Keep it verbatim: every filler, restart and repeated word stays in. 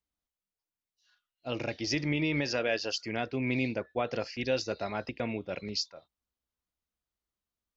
El requisit mínim és haver gestionat un mínim de quatre fires de temàtica modernista.